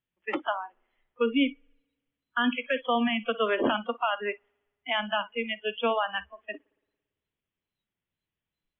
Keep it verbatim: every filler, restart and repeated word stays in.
confessare. Così anche questo momento dove il Santo Padre è andato in mezzo giovane a confessare.